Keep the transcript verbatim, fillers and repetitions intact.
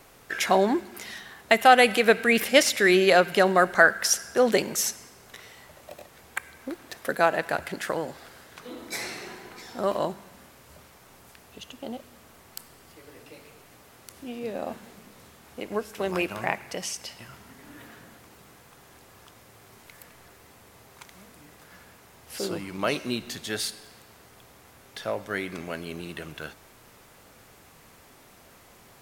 home, I thought I'd give a brief history of Gilmore Park's buildings. Oops, forgot I've got control. Uh-oh. Just a minute. Yeah. It worked when we practiced. Yeah. So you might need to just tell Braden when you need him to.